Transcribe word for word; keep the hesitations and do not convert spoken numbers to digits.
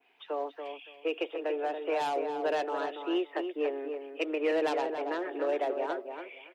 Eh, que Santa Viva sea un gran oasis aquí en, en medio de la Bárcena, lo era ya.